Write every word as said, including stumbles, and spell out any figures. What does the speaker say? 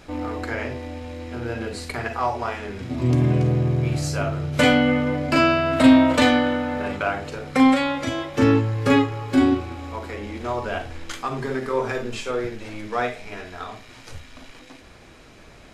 Okay, and then it's kind of outlining E seven, and then back to, okay, you know that. I'm going to go ahead and show you the right hand now.